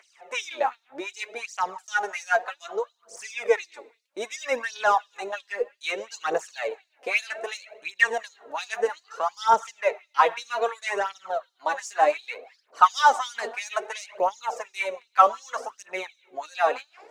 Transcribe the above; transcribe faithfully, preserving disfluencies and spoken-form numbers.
എത്തിയില്ല. B J P സംസ്ഥാന നേതാക്കൾ വന്നു സ്വീകരിച്ചു. ഇതിൽ നിന്നെല്ലാം നിങ്ങൾക്ക് എന്ത് മനസ്സിലായി? കേരളത്തിലെ ഇടതിനും വലതിനും ഹമാസിന്റെ അടിമകളുടേതാണെന്ന് മനസ്സിലായില്ലേ? ഹമാസാണ് കേരളത്തിലെ കോൺഗ്രസിന്റെയും കമ്മ്യൂണിസത്തിന്റെയും മുതലാളി.